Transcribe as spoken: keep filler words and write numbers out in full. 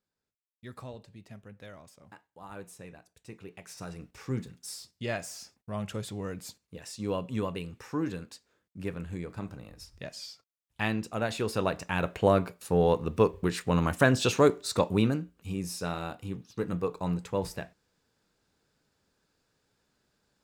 you're called to be temperate there also. Uh, well, I would say that's particularly exercising prudence. Yes, wrong choice of words. Yes, you are you are being prudent given who your company is. Yes. And I'd actually also like to add a plug for the book which one of my friends just wrote, Scott Wieman. He's uh, he's written a book on the twelve-step